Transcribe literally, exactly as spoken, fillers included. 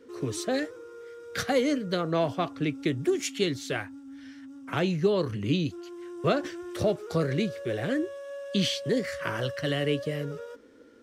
ko'sa, qayerda nohaqlikka duch kelsa, ayyorlik va topqirlik bilan ishni hal qilar ekan.